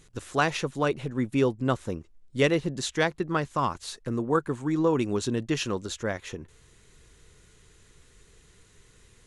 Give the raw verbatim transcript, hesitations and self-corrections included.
The flash of light had revealed nothing, yet it had distracted my thoughts, and the work of reloading was an additional distraction.